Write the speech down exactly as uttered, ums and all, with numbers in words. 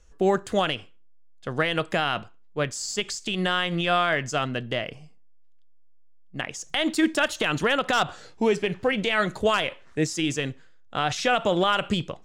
four twenty to Randall Cobb, who had sixty-nine yards on the day. Nice. And two touchdowns. Randall Cobb, who has been pretty darn quiet this season, uh, shut up a lot of people.